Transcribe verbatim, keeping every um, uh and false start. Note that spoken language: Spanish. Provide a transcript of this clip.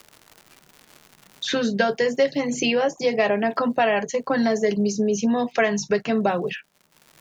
Sus dotes defensivas llegaron a compararse con las del mismísimo Franz Beckenbauer.